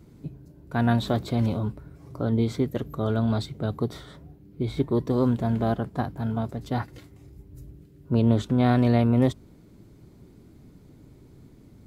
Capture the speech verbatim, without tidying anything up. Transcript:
kanan saja nih Om. Kondisi tergolong masih bagus, fisik utuh Om, tanpa retak, tanpa pecah. Minusnya, nilai minus